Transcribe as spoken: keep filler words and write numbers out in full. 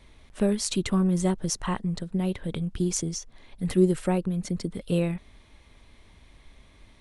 First, he tore Mazeppa's patent of knighthood in pieces and threw the fragments into the air.